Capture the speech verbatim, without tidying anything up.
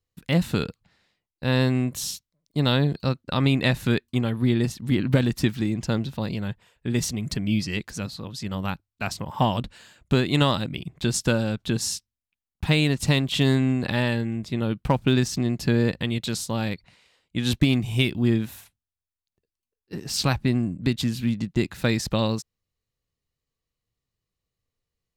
effort. And, you know, uh, I mean effort, you know, realis- re- relatively in terms of like, you know, listening to music, because that's obviously not that, that's not hard. But you know what I mean? Just, uh, just paying attention and, you know, proper listening to it. And you're just like, you're just being hit with slapping bitches with your dick face bars.